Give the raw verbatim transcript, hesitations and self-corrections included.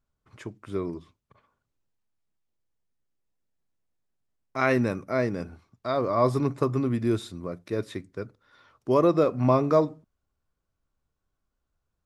Çok güzel olur. Aynen, aynen. Abi ağzının tadını biliyorsun bak gerçekten. Bu arada mangal